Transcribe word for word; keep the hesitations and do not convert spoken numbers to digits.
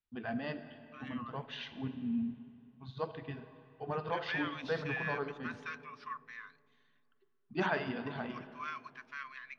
بالامان، وما ايوه ايوه. نضربش ون... بالظبط كده. وما نضربش الحياه مش ودايما نكون مش قريبين بس منه. اكل وشرب يعني. دي حقيقه، دي حقيقه. برضو وتفاهم يعني.